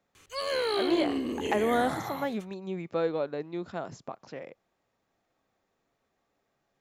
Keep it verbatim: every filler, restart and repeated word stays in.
I mean, I, I don't know. Sometimes you meet new people, you got the new kind of sparks, right?